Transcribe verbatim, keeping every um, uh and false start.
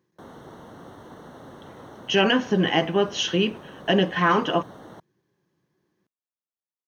Jonathan Edwards schrieb "An Account of